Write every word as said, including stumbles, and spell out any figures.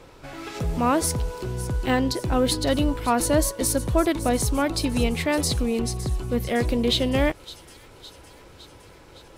Mosque, and our studying process is supported by smart T V and trans screens with air conditioner